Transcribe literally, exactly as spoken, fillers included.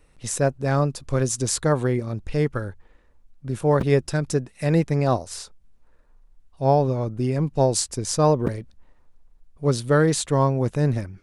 He sat down to put his discovery on paper before he attempted anything else, although the impulse to celebrate was very strong within him.